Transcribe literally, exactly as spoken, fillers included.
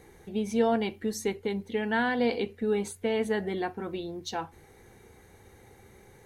Divisione più settentrionale e più estesa della provincia.